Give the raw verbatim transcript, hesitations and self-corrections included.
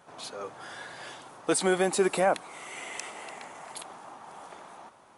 So let's move into the cab.